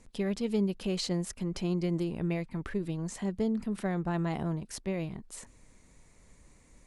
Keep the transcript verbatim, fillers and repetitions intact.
Curative indications contained in the American Provings have been confirmed by my own experience.